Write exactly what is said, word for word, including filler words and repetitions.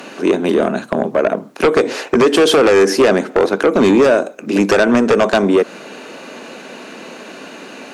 diez millones, como para... Creo que, de hecho eso le decía a mi esposa, creo que mi vida literalmente no cambiaría